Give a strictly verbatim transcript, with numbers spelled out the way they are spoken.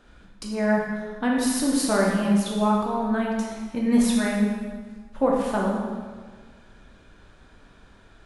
Dear, I'm so sorry he has to walk all night in this rain. Poor fellow.